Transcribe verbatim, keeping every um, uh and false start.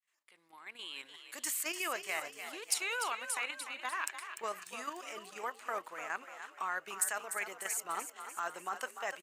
Good morning. Good to see you again. You too. I'm excited to be back. Well, you and your program are being celebrated this month, uh, the month of February.